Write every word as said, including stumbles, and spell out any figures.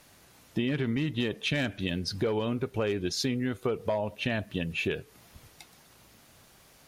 The intermediate champions go on to play the Senior Football Championship.